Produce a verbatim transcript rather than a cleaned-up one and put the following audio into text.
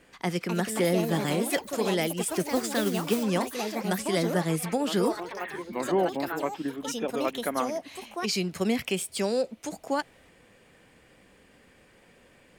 avec, avec Marcel Alvarez pour la liste Port-Saint-Louis gagnant. Marcel Alvarez, bonjour. Bonjour, bonjour à tous les auditeurs de Radio Camargue. Et j'ai une première question. Pourquoi